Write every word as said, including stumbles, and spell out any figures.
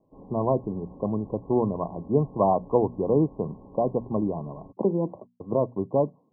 основательница коммуникационного агентства Cooperation Катя Смольянова. Привет. Здравствуй, Кать.